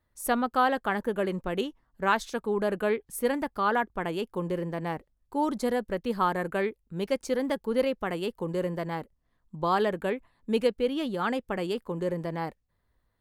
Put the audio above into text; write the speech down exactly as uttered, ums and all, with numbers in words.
சமகால கணக்குகளின்படி, ராஷ்டிரகூடர்கள் சிறந்த காலாட்படையைக் கொண்டிருந்தனர், கூர்ஜர பிரதிஹாரர்கள் மிகச்சிறந்த குதிரைப்படையைக் கொண்டிருந்தனர், பாலர்கள் மிகப்பெரிய யானைப்படையைக் கொண்டிருந்தனர்.